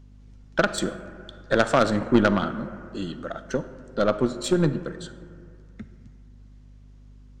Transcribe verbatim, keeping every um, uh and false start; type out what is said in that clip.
Trazione è la fase in cui la mano e il braccio dalla posizione di presa.